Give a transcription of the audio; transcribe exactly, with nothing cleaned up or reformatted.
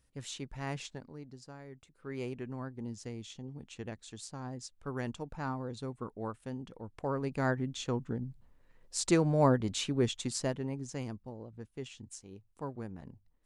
If she passionately desired to create an organization which should exercise parental powers over orphaned or poorly guarded children, still more did she wish to set an example of efficiency for women.